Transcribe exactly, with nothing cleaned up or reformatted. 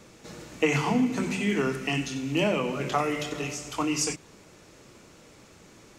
a home computer and no Atari twenty-six